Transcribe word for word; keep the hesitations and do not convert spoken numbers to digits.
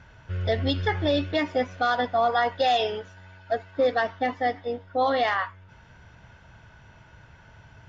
The free-to-play business model in online games was created by Tencent in Korea.